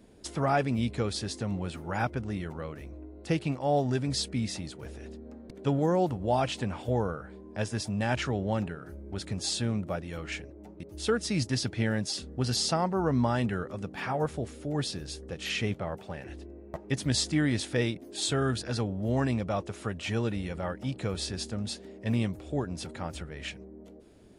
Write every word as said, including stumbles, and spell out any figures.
Its thriving ecosystem was rapidly eroding, taking all living species with it. The world watched in horror as this natural wonder was consumed by the ocean. Surtsee's disappearance was a somber reminder of the powerful forces that shape our planet. Its mysterious fate serves as a warning about the fragility of our ecosystems and the importance of conservation.